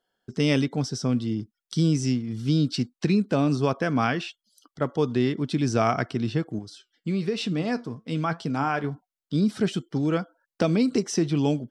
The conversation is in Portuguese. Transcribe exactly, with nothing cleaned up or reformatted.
Você tem ali concessão de quinze, vinte, trinta anos ou até mais para poder utilizar aqueles recursos. E o investimento em maquinário, em infraestrutura, também tem que ser de longo